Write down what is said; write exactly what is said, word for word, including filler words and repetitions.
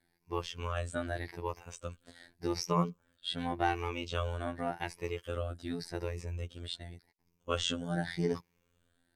با شما عزیزان در ارتباط هستم. دوستان، شما برنامه جوانان را از طریق رادیو صدای زندگی میشنوید و شما را خیلی